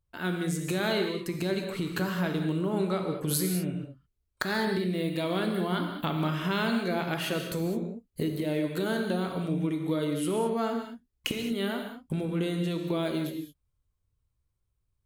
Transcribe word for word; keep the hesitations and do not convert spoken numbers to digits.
amaizi gaayo tigarikuhika hali munonga okuzimu kandi negabanywa amahanga ashatu erya Uganda omu buri gwa izooba, Kenya omu burengyerwa